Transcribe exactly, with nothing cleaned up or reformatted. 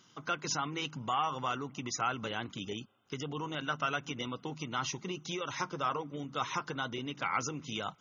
मक्का के सामने एक बाग वालों की मिसाल बयान की गई कि जब उन्होंने अल्लाह ताला की नेमतों की नाशुक्री की और हकदारों को उनका हक ना देने का आज़म किया